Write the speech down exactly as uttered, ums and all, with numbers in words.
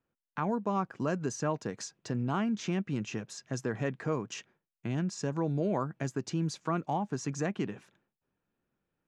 Auerbach led the Celtics to nine championships as their head coach and several more as the team's front office executive.